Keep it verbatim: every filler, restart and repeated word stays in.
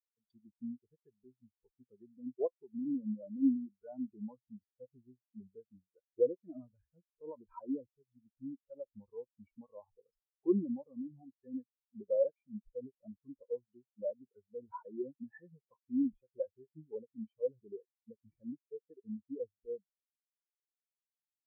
جي بي تي كفكره بزنس بسيطه جدا، واطلب منه انه يعمل لي براند وماركتنج استراتيجي للبزنس ده. ولكن انا دخلت طلب الحقيقه لشات جي بي تي ثلاث مرات مش مره واحده بس. كل مره منهم كانت بدايركشن مختلف انا كنت قصده لعده اسباب الحقيقه من حيث التقييم بشكل اساسي، ولكن مش هقولها دلوقتي. لكن خليك فاكر ان في اسباب